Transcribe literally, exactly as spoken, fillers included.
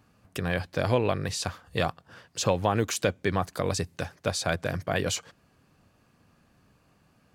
markkinajohtaja Hollannissa ja se on vain yksi steppi matkalla sitten tässä eteenpäin, jos